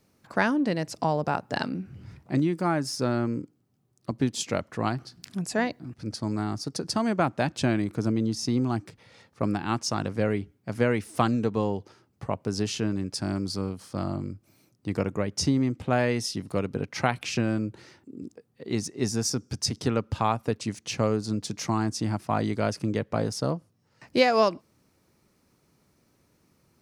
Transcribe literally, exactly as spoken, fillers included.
background, and it's all about them. And you guys um, are bootstrapped, right? That's right. Up until now. So t- tell me about that journey, because I mean, you seem like from the outside a very a very fundable proposition in terms of um, you've got a great team in place, you've got a bit of traction. Is is this a particular path that you've chosen to try and see how far you guys can get by yourself? Yeah, well,